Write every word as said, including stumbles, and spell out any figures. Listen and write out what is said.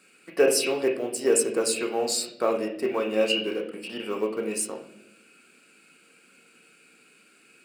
Mutation répondit à cette assurance par des témoignages de la plus vive reconnaissance.